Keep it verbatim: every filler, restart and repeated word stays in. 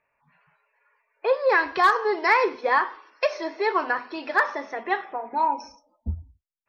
Elle y incarne Naevia et se fait remarquer grâce à sa performance.